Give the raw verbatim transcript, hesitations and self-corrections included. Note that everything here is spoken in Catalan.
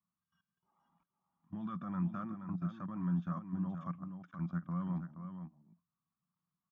Molt de tant en tant ens deixaven menjar un ou ferrat que ens agradava molt.